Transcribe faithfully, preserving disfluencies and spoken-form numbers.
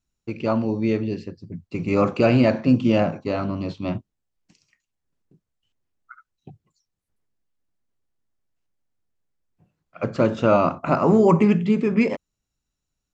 ये क्या मूवी है विजय सेतुपति की, और क्या ही एक्टिंग किया किया है उन्होंने इसमें। अच्छा अच्छा, हाँ, वो ओटीटी पे भी